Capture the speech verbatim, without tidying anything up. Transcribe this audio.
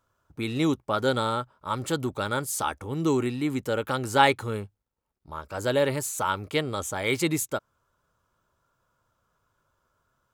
पिल्लीं उत्पादनां आमच्या दुकानांत सांठोवन दवरिल्लीं वितरकांक जाय खंय. म्हाका जाल्यार हें सामकें नसायेचें दिसता.